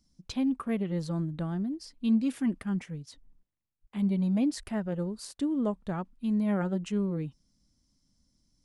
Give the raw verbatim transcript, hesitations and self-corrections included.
ten creditors on the diamonds in different countries, and an immense capital still locked up in their other jewellery.